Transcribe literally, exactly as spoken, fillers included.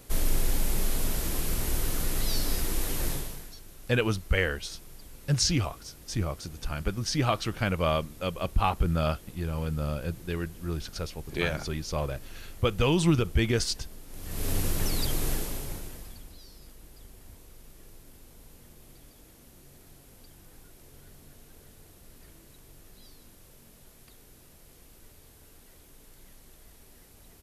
And it was Bears and Seahawks. Seahawks at the time, but the Seahawks were kind of a, a, a pop in the, you know, in the, they were really successful at the time, yeah. So you saw that. But those were the biggest.